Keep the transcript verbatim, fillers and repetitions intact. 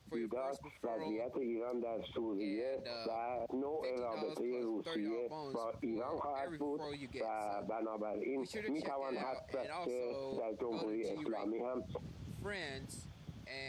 وضعیت ایران در سوریه و نوع رابطه روسیه با ایران خواهد بود و بنابراین میتوان حد زد که در جمهوری اسلامی هم